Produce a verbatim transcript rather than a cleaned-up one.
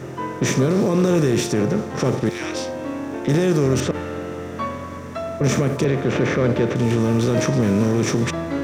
düşünüyorum. Onları değiştirdim. Ufak bir cihaz. İleri doğrusu konuşmak gerekiyorsa şu anki yatırımcılarımızdan çok memnun. Orada çok